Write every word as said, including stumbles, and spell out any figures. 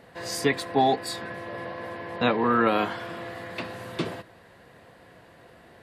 six bolts that were uh,